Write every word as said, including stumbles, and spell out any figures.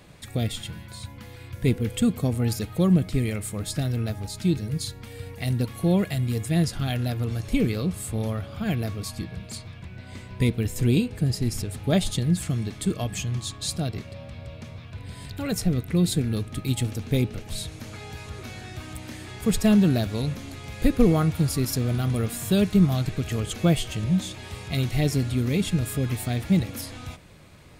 questions. Paper two covers the core material for standard level students and the core and the advanced higher level material for higher level students. Paper three consists of questions from the two options studied. Now let's have a closer look to each of the papers. For standard level, Paper one consists of a number of thirty multiple choice questions and it has a duration of forty-five minutes.